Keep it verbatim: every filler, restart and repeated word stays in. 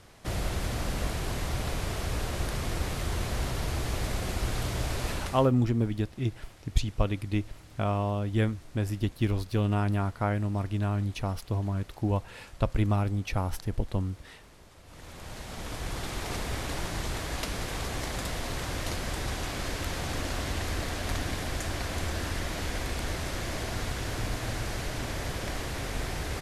Ale můžeme vidět i ty případy, kdy je mezi děti rozdělená nějaká jenom marginální část toho majetku a ta primární část je potom